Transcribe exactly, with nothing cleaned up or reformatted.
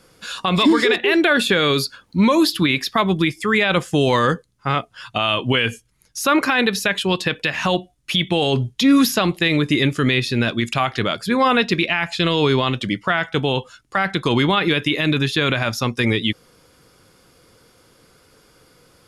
Um, but we're going to end our shows most weeks, probably three out of four, uh, uh, with some kind of sexual tip to help people do something with the information that we've talked about. Because we want it to be actionable. We want it to be practical. Practical. We want you at the end of the show to have something that you